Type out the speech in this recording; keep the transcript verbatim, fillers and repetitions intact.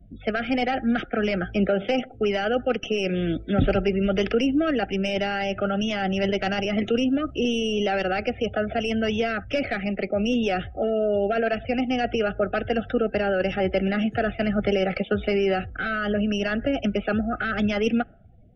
se va a generar más problemas. Entonces, cuidado, porque mmm, nosotros vivimos del turismo, la primera economía a nivel de Canarias es el turismo, y la verdad que si están saliendo ya quejas, entre comillas, o valoraciones negativas por parte de los turoperadores a determinadas instalaciones hoteleras que son cedidas a los inmigrantes, empezamos a añadir más